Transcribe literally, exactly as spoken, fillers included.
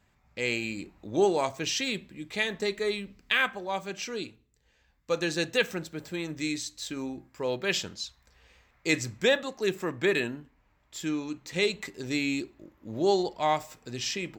a wool off a sheep, you can't take a apple off a tree. But there's a difference between these two prohibitions. It's biblically forbidden to take the wool off the sheep